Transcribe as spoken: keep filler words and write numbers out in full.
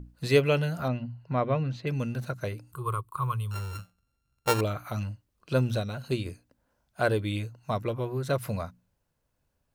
जेब्लानो आं माबा मोनसे मोन्नो थाखाय गोब्राब खामानि मावो, अब्ला आं लोमजाना होयो आरो बेयो माब्लाबाबो जाफुङा।